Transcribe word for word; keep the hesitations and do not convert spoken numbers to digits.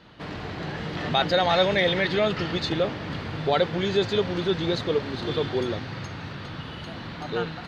বাচ্চারা মাথায় কোনো হেলমেট ছিল না, টুপি ছিল। পরে পুলিশ এসেছিলো, পুলিশও জিজ্ঞেস করলো, পুলিশকে সব বললাম।